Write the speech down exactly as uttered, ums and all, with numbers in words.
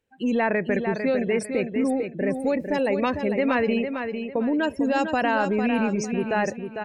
Y la repercusión de este club refuerza la imagen de Madrid como una ciudad para vivir y disfrutar.